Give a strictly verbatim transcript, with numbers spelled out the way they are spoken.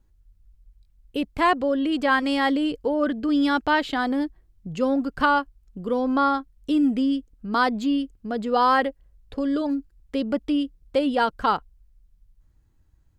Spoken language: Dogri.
इत्थै बोल्ली जाने आह्‌ली होर दूइयां भाशां न जोंगखा, ग्रोमा, हिंदी, माझी, मझवार, थुलुंग, तिब्बती ते याखा।